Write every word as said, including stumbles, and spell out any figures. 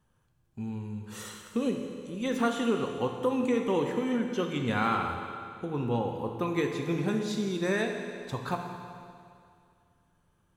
음, 그 이게 사실은 어떤 게 더 효율적이냐, 혹은 뭐 어떤 게 지금 현실에 적합